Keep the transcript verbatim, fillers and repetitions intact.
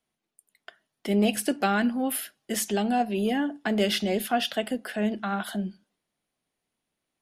Der nächste Bahnhof ist Langerwehe an der Schnellfahrstrecke Köln–Aachen.